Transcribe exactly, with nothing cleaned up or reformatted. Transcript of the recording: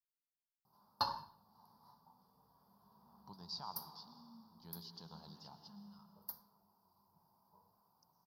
不能下的问题，你觉得是真的还是假的？真的。